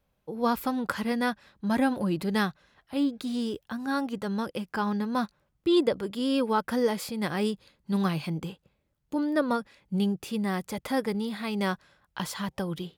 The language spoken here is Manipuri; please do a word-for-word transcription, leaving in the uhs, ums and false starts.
ꯋꯥꯐꯝ ꯈꯔꯅ ꯃꯔꯝ ꯑꯣꯏꯗꯨꯅ ꯑꯩꯒꯤ ꯑꯉꯥꯡꯒꯤꯗꯃꯛ ꯑꯦꯀꯥꯎꯟꯠ ꯑꯃ ꯄꯤꯗꯕꯒꯤ ꯋꯥꯈꯜ ꯑꯁꯤꯅ ꯑꯩ ꯅꯨꯡꯉꯥꯏꯍꯟꯗꯦ꯫ ꯄꯨꯝꯅꯃꯛ ꯅꯤꯡꯊꯤꯅ ꯆꯠꯊꯒꯅꯤ ꯍꯥꯏꯅ ꯑꯥꯁꯥ ꯇꯧꯔꯤ꯫